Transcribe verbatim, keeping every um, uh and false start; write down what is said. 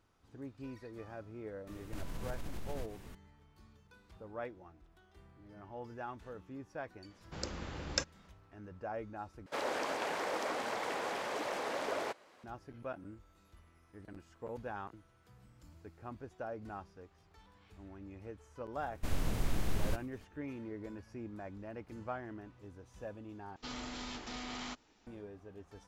three keys that you have here, and you're going to press and hold the right one. You're going to hold it down for a few seconds, and the diagnostic diagnostic button, you're going to scroll down to Compass Diagnostics, and when you hit select, right on your screen, you're going to see magnetic environment is a seventy-nine. Is that it's a